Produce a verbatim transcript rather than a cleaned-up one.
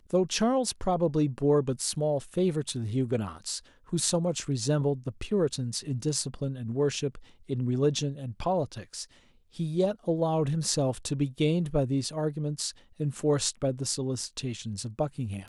though Charles probably bore but small favor to the Huguenots, who so much resembled the Puritans in discipline and worship, in religion and politics, he yet allowed himself to be gained by these arguments enforced by the solicitations of Buckingham.